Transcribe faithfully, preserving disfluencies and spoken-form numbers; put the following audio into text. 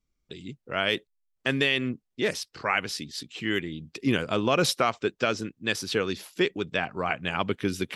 right? And then, yes, privacy, security, you know, a lot of stuff that doesn't necessarily fit with that right now because the